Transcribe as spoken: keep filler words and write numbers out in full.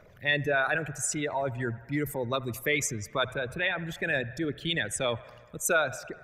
And uh, I don't get to see all of your beautiful, lovely faces, but uh, today I'm just going to do a keynote. So let's uh,